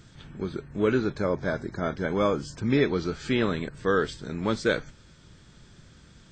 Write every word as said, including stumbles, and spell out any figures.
was it, what is a telepathic contact? Well, it's, to me it was a feeling at first, and once that